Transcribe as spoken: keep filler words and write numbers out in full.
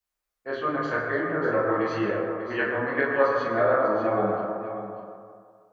Es un ex agente de la policía, cuya familia fue asesinada con una bomba.